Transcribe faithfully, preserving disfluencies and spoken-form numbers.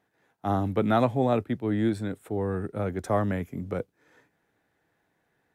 um, but not a whole lot of people are using it for uh, guitar making. But